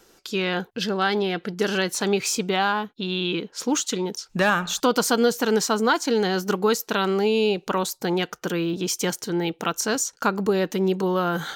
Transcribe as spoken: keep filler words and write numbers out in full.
желание поддержать самих себя и слушательниц. Да. Что-то, с одной стороны, сознательное, с другой стороны, просто некоторый естественный процесс. Как бы это ни было